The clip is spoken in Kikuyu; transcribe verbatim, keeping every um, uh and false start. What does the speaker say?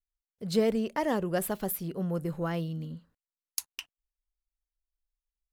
Jerry araruga cabaci ũmũthĩ hwaĩ-inĩ.